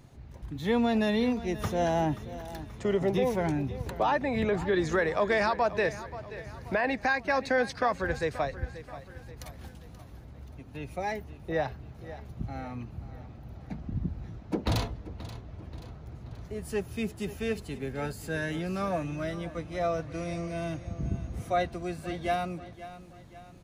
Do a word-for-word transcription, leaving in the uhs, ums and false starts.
Germany, it's uh, two different, different things. But I think he looks good. He's ready. Okay, how about this? Manny Pacquiao turns Crawford if they fight. If they fight? Yeah. Um, it's a fifty fifty because, uh, you know, Manny Pacquiao doing a fight with the young